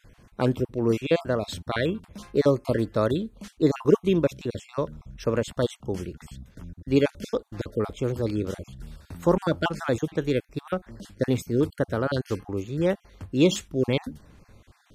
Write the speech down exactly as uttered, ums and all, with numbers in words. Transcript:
Antropologia de l'espai i del territori i del grup d'investigació sobre espais públics. Director de col·leccions de llibres. Forma part de la Junta Directiva de l'Institut Català d'Antropologia i és ponent